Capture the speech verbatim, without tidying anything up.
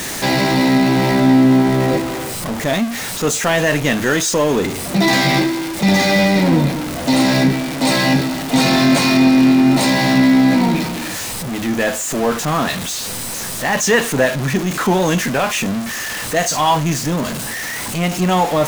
Okay, so let's try that again, very slowly. You do that four times. That's it for that really cool introduction. That's all he's doing. And you know, uh,